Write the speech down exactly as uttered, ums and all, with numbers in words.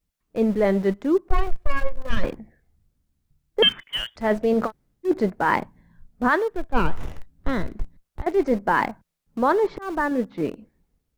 in Blender two point five nine. This script has been contributed by Bhanu Prakash and edited by Monisha Banerjee.